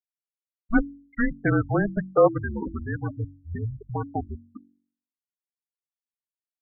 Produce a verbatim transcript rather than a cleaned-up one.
This street in Atlantic Avenue in the neighborhood named the Purple District.